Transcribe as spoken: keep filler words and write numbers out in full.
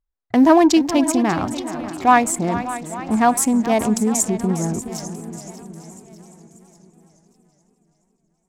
And then when Jake takes him out, dries him, and helps him get into his sleeping robes.